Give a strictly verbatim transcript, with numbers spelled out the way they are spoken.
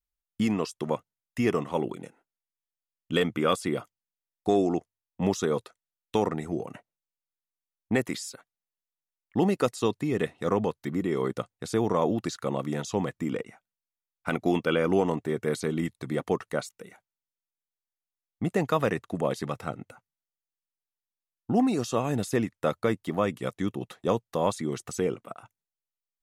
Innostuva, tiedonhaluinen. Lempiasia, koulu, museot, tornihuone. Netissä. Lumi katsoo tiede- ja robottivideoita ja seuraa uutiskanavien sometilejä. Hän kuuntelee luonnontieteeseen liittyviä podcasteja. Miten kaverit kuvaisivat häntä? Lumi osaa aina selittää kaikki vaikeat jutut ja ottaa asioista selvää.